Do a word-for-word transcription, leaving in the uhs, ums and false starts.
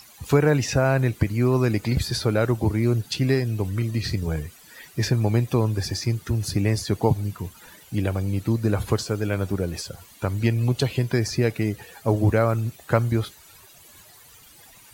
Fue realizada en el periodo del eclipse solar ocurrido en Chile en dos mil diecinueve. Es el momento donde se siente un silencio cósmico y la magnitud de las fuerzas de la naturaleza. También mucha gente decía que auguraban cambios